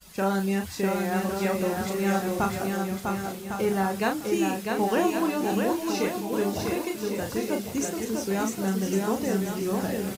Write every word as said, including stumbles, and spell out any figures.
שאני שהאנרגיה אלא גם כי מורה אמור להיות דמות שמרוחקת ולתת לה דיסטנס מסוים מהמריבות האנרגיות האלה.